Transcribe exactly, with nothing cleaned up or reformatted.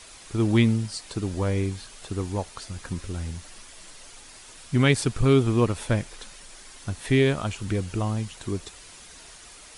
To the winds, to the waves, to the rocks I complain. You may suppose with what effect. I fear I shall be obliged to it.